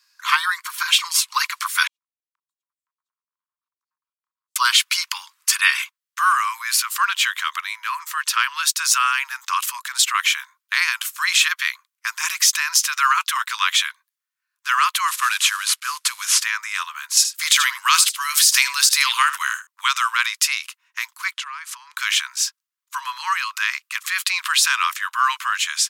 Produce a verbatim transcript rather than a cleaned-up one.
Hiring professionals like a professional. Slash people today. Burrow is a furniture company known for timeless design and thoughtful construction, and free shipping, and that extends to their outdoor collection. Their outdoor furniture is built to withstand the elements, featuring rust-proof stainless steel hardware, weather-ready teak, and quick-dry foam cushions. For Memorial Day, get fifteen percent off your Burrow purchase